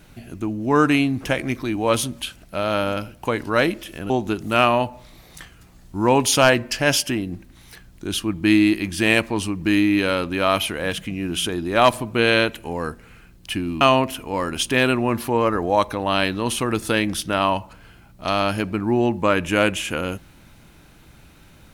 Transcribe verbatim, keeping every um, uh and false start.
The wording technically wasn't uh, quite right, and that now roadside testing, this would be, examples would be uh, the officer asking you to say the alphabet or to count or to stand on one foot or walk a line. Those sort of things now uh, have been ruled by a judge uh,